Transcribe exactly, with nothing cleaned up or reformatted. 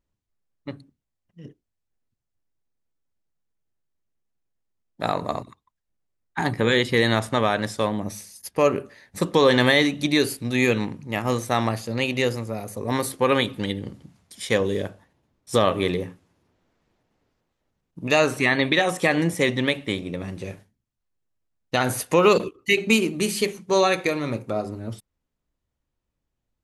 Allah Allah. Kanka böyle şeylerin aslında bahanesi olmaz. Spor, futbol oynamaya gidiyorsun duyuyorum. Ya halı saha maçlarına gidiyorsun sağa sola ama spora mı gitmeyelim şey oluyor. Zor geliyor. Biraz yani biraz kendini sevdirmekle ilgili bence. Yani sporu tek bir bir şey futbol olarak görmemek lazım. Ya.